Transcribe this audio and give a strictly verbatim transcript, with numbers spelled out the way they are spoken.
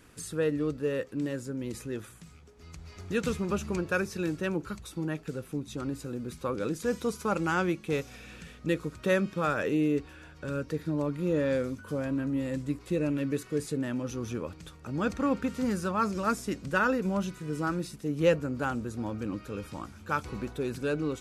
sve ljude nezamisliv. Jutro smo baš komentarisali na temu kako smo nekada funkcionisali bez toga, ali sve je to stvar navike, nekog tempa i e, tehnologije koja nam je diktirana i bez koje se ne može u životu. A moje prvo pitanje za vas glasi, da li možete da zamislite jedan dan bez mobilnog telefona? Kako bi to izgledalo?